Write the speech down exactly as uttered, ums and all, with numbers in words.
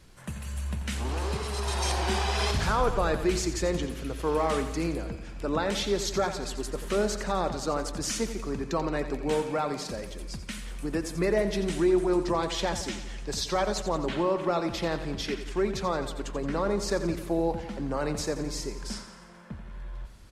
Powered by a V six engine from the Ferrari Dino, the Lancia Stratos was the first car designed specifically to dominate the World Rally stages. With its mid-engine rear-wheel drive chassis, the Stratos won the World Rally Championship three times between nineteen seventy-four and nineteen seventy-six.